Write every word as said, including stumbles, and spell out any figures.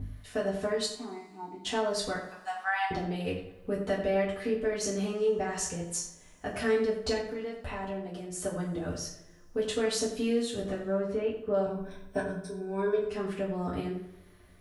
For the first time, the trellis work of the veranda made, with the bared creepers and hanging baskets, a kind of decorative pattern against the windows, which were suffused with a roseate glow that looked warm and comfortable and